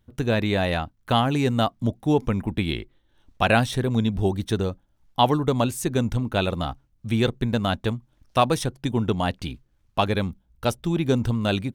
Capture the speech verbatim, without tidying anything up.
ത്തുകാരിയായ കാളിയെന്ന മുക്കുവ പെൺകുട്ടിയെ പരാശരമുനി ഭോഗിച്ചത് അവളുടെ മത്സ്യഗന്ധം കലർന്ന വിയർപ്പിന്റെ നാറ്റം തപശ്ശക്തികൊണ്ട് മാറ്റി പകരം കസ്തൂരിഗന്ധം നൽകി